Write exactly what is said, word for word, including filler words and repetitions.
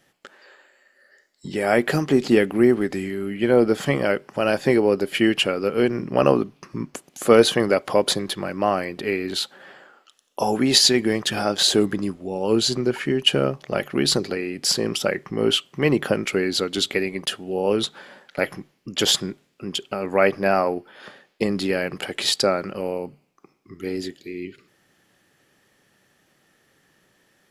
Yeah, I completely agree with you. You know, the thing I, when I think about the future, the un- one of the first thing that pops into my mind is, are we still going to have so many wars in the future? Like recently, it seems like most many countries are just getting into wars. Like just uh, right now, India and Pakistan are basically